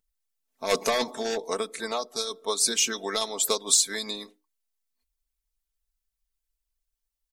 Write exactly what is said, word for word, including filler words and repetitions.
а там по рътлината пасеше голямо стадо свини.